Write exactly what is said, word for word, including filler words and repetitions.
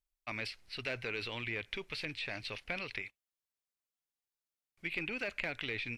promise so that there is only a two percent chance of penalty. We can do that calculation